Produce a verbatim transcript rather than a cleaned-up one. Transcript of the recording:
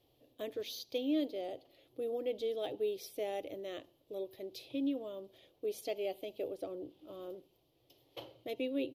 understand it, we want to do like we said in that little continuum we studied. I think it was on, um, maybe week